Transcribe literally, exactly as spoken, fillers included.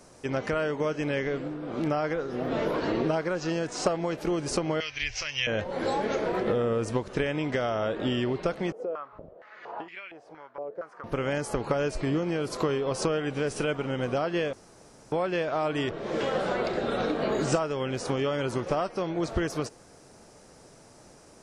I na kraju godine nagra, nagrađen je sam moj trud i svo moje odricanje e, zbog treninga i utakmica. Igrali smo balkanska prvenstva u kadetskoj i juniorskoj, osvojili dve srebrne medalje. Volje, ali zadovoljni smo i ovim rezultatom. Uspeli smo